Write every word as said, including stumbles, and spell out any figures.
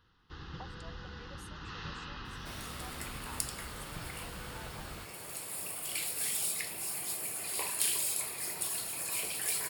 Often the medicine traditions